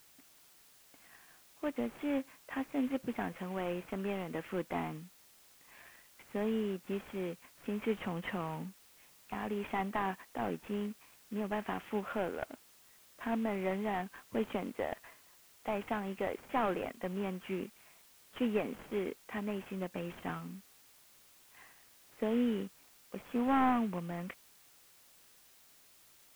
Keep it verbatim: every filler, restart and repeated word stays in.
或者是他甚至不想成为身边人的负担。所以即使心事重重，压力山大到已经没有办法负荷了，他们仍然会选择戴上一个笑脸的面具，去掩饰他内心的悲伤。所以我希望我们